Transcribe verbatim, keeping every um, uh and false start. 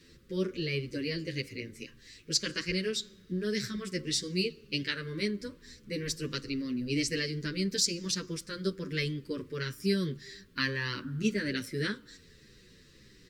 por la editorial de referencia. Los cartageneros no dejamos de presumir en cada momento de nuestro patrimonio y desde el Ayuntamiento seguimos apostando por la incorporación a la vida de la ciudad